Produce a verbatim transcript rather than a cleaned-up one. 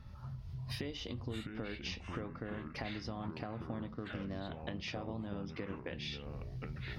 Fish include Fish perch, include croaker, perch, cabezon, California corbina, and shovel-nosed gutterfish.